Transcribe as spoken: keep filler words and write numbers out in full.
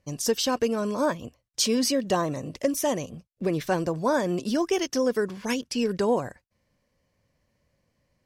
of shopping online. Choose your diamond and setting. When you find the one, you'll get it delivered right to your door.